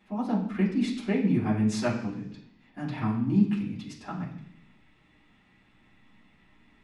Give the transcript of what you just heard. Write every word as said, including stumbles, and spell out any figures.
What a pretty string you have encircled it, and how neatly it is tied.